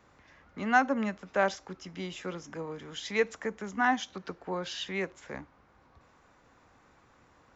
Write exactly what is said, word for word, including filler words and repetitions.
Не надо мне татарскую, тебе еще раз говорю. Шведская, ты знаешь, что такое Швеция?